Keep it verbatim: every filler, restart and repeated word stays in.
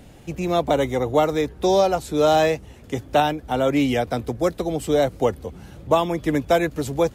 Marítima para que resguarde todas las ciudades que están a la orilla, tanto puerto como ciudades puerto. Vamos a incrementar el presupuesto